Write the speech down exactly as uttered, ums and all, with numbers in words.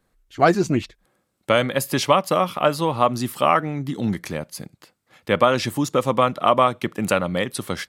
Ich weiß es nicht. Beim S C Schwarzach also haben sie Fragen, die ungeklärt sind. Der Bayerische Fußballverband aber gibt in seiner Mail zu verstehen,